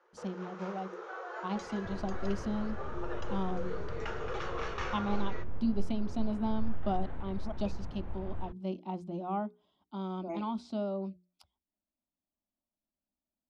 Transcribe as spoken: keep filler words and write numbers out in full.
same level, like, I sin just like they sin. Um, I may not do the same sin as them, but I'm s- just as capable as they as they are. Um, and Right. also,